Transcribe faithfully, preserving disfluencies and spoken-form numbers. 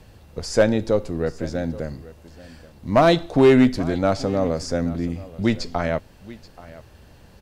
a senator to represent them. My query to the National Assembly, which I have